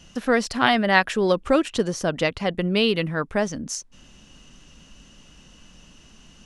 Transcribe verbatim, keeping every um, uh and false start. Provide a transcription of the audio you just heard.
the first time an actual approach to the subject had been made in her presence.